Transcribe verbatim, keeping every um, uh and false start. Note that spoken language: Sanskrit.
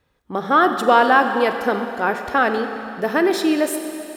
महाज्वालाग्न्यर्थं काष्ठानि, दहनशीलस्